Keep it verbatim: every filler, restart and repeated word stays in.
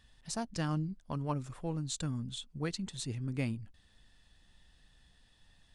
I sat down on one of the fallen stones, waiting to see him again.